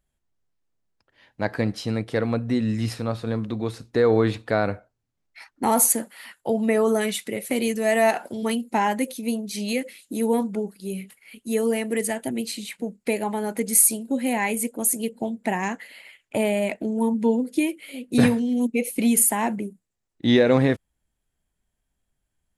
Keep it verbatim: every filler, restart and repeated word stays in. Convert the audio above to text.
Na cantina, que era uma delícia. Nossa, eu lembro do gosto até hoje, cara. Nossa, o meu lanche preferido era uma empada que vendia e o hambúrguer. E eu lembro exatamente de, tipo, pegar uma nota de cinco reais e conseguir comprar é, um hambúrguer e um refri, sabe? E era um